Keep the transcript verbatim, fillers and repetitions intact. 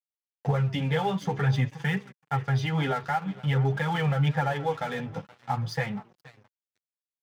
Quan tingueu el sofregit fet, afegiu-hi la carn i aboqueu-hi una mica d'aigua calenta, amb seny.